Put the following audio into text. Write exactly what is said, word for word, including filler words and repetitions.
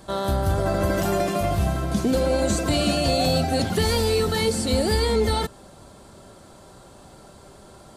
Nu știi cât te iubesc și